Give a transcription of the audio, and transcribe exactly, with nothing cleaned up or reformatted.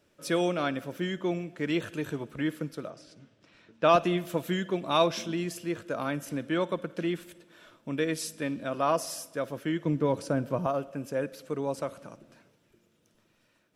eine Verfügung gerichtlich überprüfen zu lassen. Da die Verfügung ausschließlich der einzelne Bürger betrifft und es den Erlass der Verfügung durch sein Verhalten selbst verursacht hat.